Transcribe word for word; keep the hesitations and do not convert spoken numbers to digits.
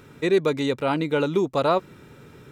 ಬೇರೆ ಬಗೆಯ ಪ್ರಾಣಿಗಳಲ್ಲೂ ಪರಾವಲಂಬಿ